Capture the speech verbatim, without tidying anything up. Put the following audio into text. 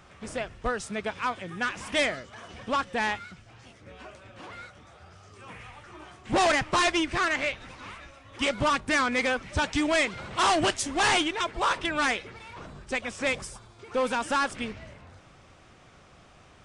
He said, burst, nigga, out and not scared. Block that. Whoa, that five E counter hit. Get blocked down, nigga. Tuck you in. Oh, which way? You're not blocking right. Taking six. Throws out Satsuki.